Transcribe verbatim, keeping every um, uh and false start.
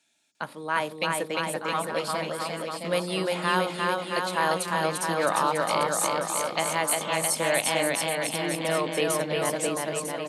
of life, things of things of accomplishment. When you have a child come into your office that has cancer and you know based on the medical